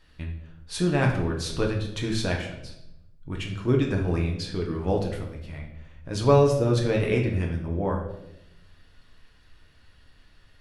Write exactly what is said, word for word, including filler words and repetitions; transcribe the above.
soon afterwards split into two sections, which included the Hellenes who had revolted from the king, as well as those who had aided him in the war.